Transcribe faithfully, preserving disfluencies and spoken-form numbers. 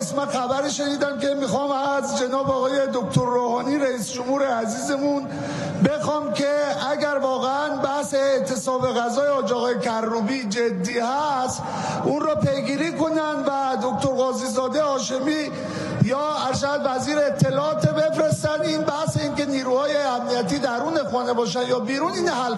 من خبر شنیدم که میخوام از جناب آقای دکتر روحانی رئیس جمهور عزیزمون بخوام که اگر واقعا بحث اعتصاب غذای حاج آقای کروبی جدی هست اون رو پیگیری کنن و دکتر قاضی زاده هاشمی یا ارشد وزیر اطلاعات بفرستن این بحث این که نیروهای امنیتی درون خانه باشن یا بیرون این حل